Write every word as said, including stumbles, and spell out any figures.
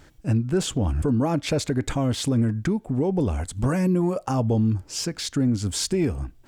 And this one from Rochester guitar slinger Duke Robillard's brand new album, Six Strings of Steel.